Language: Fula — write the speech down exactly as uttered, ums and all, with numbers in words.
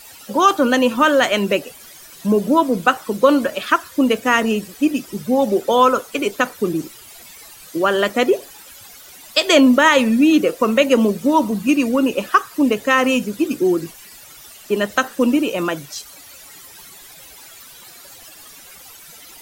gooto nani holla en bege mo goobu bakko gonɗo e hakkunde kaareji ɗiɗi goobu oolo eɗe takkondiri walla kadi eɗen mbaawi wiide ko mbege mo goobu giri woni e hakkunde kaareji ɗiɗi ooli ina takkondiri e majji